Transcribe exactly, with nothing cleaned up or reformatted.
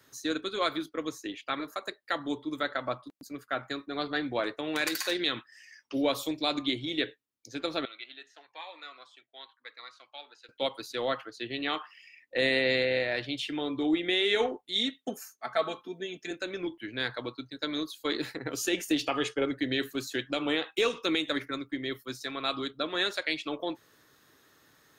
depois eu aviso pra vocês, tá? Mas o fato é que acabou tudo, vai acabar tudo, se não ficar atento, o negócio vai embora. Então era isso aí mesmo. O assunto lá do Guerrilha, vocês estão sabendo, Guerrilha de São Paulo, né? O nosso encontro que vai ter lá em São Paulo, vai ser top, vai ser ótimo, vai ser genial. É, a gente mandou o e-mail e puf, acabou tudo em trinta minutos, né? Acabou tudo em trinta minutos. Foi... Eu sei que vocês estavam esperando que o e-mail fosse oito da manhã. Eu também estava esperando que o e-mail fosse ser mandado oito da manhã, só que a gente não contou